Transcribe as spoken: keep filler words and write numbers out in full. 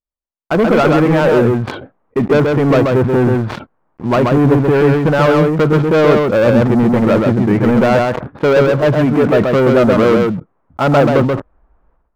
I think what I'm getting at is, it does seem like this is likely the series finale for the show. I haven't seen anything about season three coming back. So as we get like further down the road, I might look